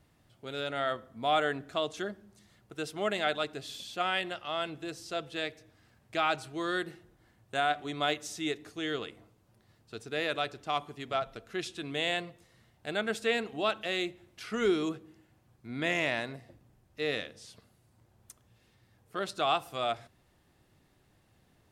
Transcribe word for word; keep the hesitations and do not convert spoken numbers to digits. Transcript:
within our modern culture. But this morning I'd like to shine on this subject, God's Word, that we might see it clearly. So today I'd like to talk with you about the Christian man and understand what a true man is. First off, uh,